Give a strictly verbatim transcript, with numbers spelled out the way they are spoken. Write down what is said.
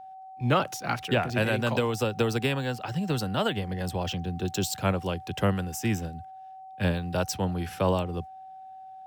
nuts after. Yeah, and then, then there was a there was a game against, I think there was another game against Washington to just kind of like determine the season. And that's when we fell out of the